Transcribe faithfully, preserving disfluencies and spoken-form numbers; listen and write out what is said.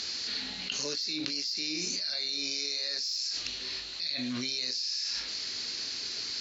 O C B C, I A S and V S.